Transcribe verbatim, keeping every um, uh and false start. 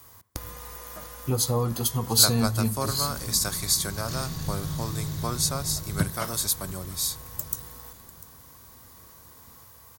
Los adultos no poseen La plataforma dientes. Está gestionada por el holding Bolsas y Mercados Españoles.